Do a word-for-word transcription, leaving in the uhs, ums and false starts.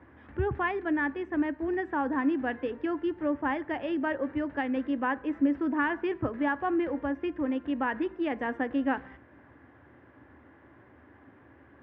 Profile बनाते समय पूर्ण सावधानी बरतें, क्योंकि प्रोफाइल का एक बार उपयोग करने के बाद इसमें सुधार सिर्फ व्यापम में उपस्थित होने के बाद ही किया जा सकेगा।